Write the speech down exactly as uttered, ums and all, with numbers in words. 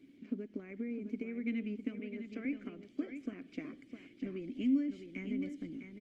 Public Library, and today we're going to be filming a story called Flip Flapjack. It'll be in English and in Espanol.